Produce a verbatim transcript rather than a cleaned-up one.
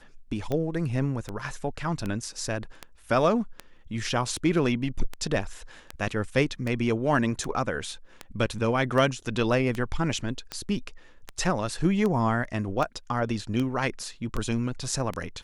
beholding him with wrathful countenance, said, Fellow, you shall speedily be put to death, that your fate may be a warning to others. But though I grudge the delay of your punishment, speak, tell us who you are, and what are these new rites you presume to celebrate.